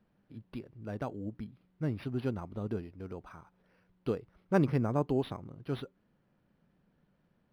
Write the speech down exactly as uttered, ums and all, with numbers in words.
一点来到五笔，那你是不是就拿不到 百分之六点六六？ 对，那你可以拿到多少呢？就是